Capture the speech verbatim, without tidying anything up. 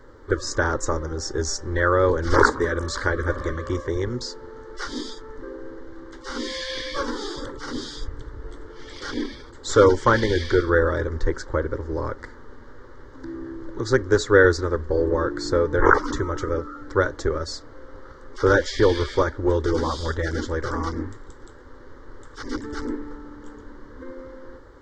of stats on them is, is narrow, and most of the items kind of have gimmicky themes. So finding a good rare item takes quite a bit of luck. Looks like this rare is another Bulwark, so they're not too much of a threat to us. So that Shield Reflect will do a lot more damage later on.